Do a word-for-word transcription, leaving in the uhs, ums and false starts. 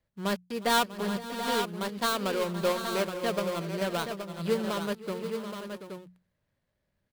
ꯃꯁꯤꯗ ꯄꯨꯟꯁꯤꯒꯤ ꯃꯁꯥ ꯃꯔꯣꯝꯗꯣꯝ ꯂꯦꯞꯆꯕ ꯉꯝꯅꯕ ꯌꯨꯝ ꯑꯃꯁꯨꯡ